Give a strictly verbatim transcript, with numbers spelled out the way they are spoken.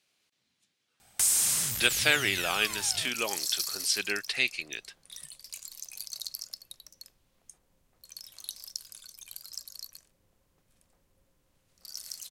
The ferry line is too long to consider taking it.